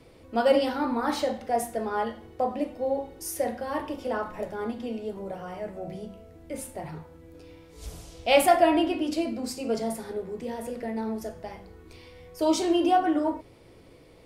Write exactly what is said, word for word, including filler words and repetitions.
मगर यहाँ माँ शब्द का इस्तेमाल पब्लिक को सरकार के खिलाफ भड़काने के लिए हो रहा है, और वो भी इस तरह। ऐसा करने के पीछे दूसरी वजह सहानुभूति हासिल करना हो सकता है। सोशल मीडिया पर लोग